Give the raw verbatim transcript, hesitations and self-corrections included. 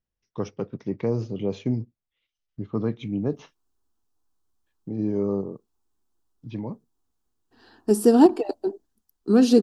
Je coche pas toutes les cases, je l'assume. Il faudrait que je m'y mette. Mais euh, dis-moi. C'est vrai que moi, j'ai